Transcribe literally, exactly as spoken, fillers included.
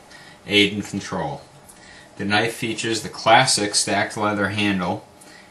Aid and control. The knife features the classic stacked leather handle